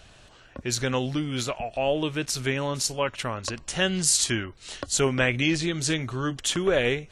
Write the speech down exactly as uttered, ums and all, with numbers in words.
is going to lose all of its valence electrons. It tends to. So magnesium's in group two A,